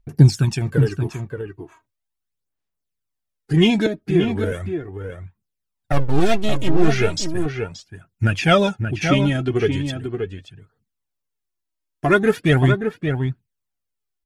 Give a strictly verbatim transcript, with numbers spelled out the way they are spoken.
Константин Корольков. Константин Корольков. Книга первая. первая. О благе и блаженстве. Начало, Начало учения о добродетелях. добродетелях. Параграф первый. Параграф первый.